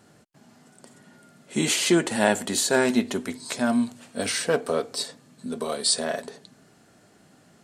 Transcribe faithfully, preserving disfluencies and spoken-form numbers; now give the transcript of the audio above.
"He should have decided to become a shepherd," the boy said.